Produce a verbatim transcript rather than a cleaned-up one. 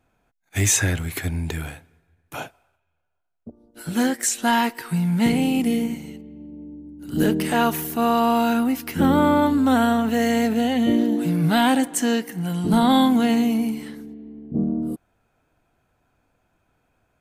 They said we couldn't do it, but looks like we made it. Look how far we've come, my baby. We might have took the long way.